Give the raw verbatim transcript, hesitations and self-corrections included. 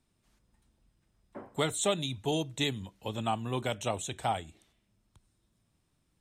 Gwelson ni bob dim oedd yn amlwg ar draws y cae.